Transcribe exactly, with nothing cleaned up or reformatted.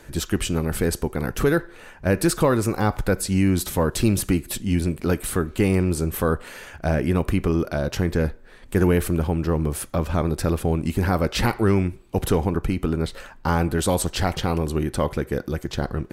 description on our Facebook and our Twitter. Uh, Discord is an app that's used for TeamSpeak, using like for games and for uh, you know people uh, trying to get away from the humdrum of, of having a telephone. You can have a chat room up to one hundred people in it, and there's also chat channels where you talk like a like a chat room.